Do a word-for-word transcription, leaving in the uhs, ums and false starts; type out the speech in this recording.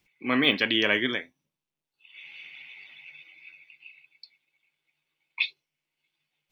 มันไม่เห็นจะดีอะไรขึ้นเลย